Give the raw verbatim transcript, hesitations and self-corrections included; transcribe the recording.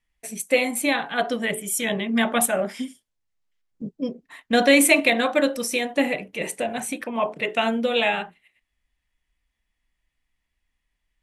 Resistencia a tus decisiones, me ha pasado. No te dicen que no, pero tú sientes que están así como apretando la...